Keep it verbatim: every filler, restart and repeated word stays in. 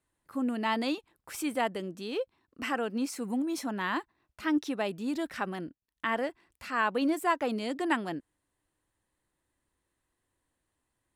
खौ नुनानै खुसि जादों दि भारतनि सुबुं मिशनआ थांखि बायदि रोखामोन आरो थाबैनो जागायनो गोनांमोन।